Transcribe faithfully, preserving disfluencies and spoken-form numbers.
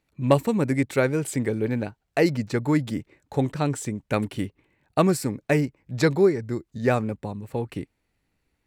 ꯃꯐꯝ ꯑꯗꯨꯒꯤ ꯇ꯭ꯔꯥꯏꯕꯦꯜꯁꯤꯡꯒ ꯂꯣꯏꯅꯅ ꯑꯩꯒꯤ ꯖꯒꯣꯏꯒꯤ ꯈꯣꯡꯊꯥꯡꯁꯤꯡ ꯇꯝꯈꯤ ꯑꯃꯁꯨꯡ ꯑꯩ ꯖꯒꯣꯏ ꯑꯗꯨ ꯌꯥꯝꯅ ꯄꯥꯝꯕ ꯐꯥꯎꯈꯤ꯫